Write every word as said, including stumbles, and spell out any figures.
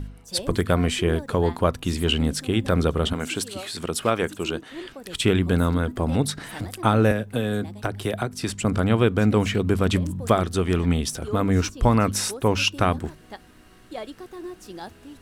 Spotykamy się koło Kładki Zwierzynieckiej. Tam zapraszamy wszystkich z Wrocławia, którzy chcieliby nam pomóc, ale e, takie akcje sprzątaniowe będą się odbywać w bardzo wielu miejscach. Mamy już ponad sto sztabów.